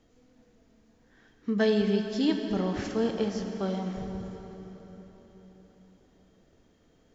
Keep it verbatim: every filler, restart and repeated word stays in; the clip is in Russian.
боевики про фэ эс бэ